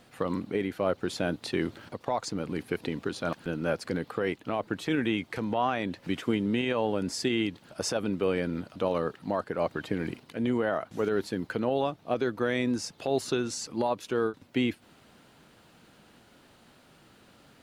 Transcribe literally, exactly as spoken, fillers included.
from eighty-five percent to approximately fifteen percent. And that's going to create an opportunity combined between meal and seed, a seven billion dollars market opportunity, a new era, whether it's in canola, other grains, pulses, lobster, beef.